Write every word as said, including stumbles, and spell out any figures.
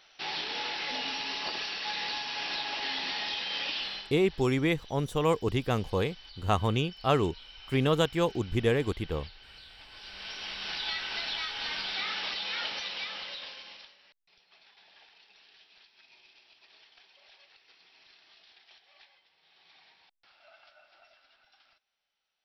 এই পৰিৱেশ অঞ্চলৰ অধিকাংশই ঘাঁহনি আৰু তৃণজাতীয় উদ্ভিদেৰে গঠিত।